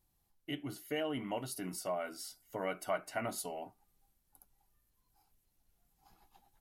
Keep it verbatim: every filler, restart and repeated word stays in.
It was fairly modest in size for a titanosaur.